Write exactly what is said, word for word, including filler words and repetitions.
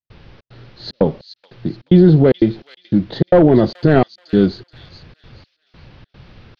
So the easiest way to tell when a sound is